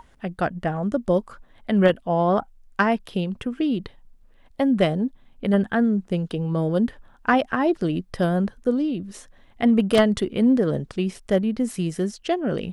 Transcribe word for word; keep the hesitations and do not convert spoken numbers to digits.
I got down the book and read all I came to read. And then, in an unthinking moment, I idly turned the leaves and began to indolently study diseases generally.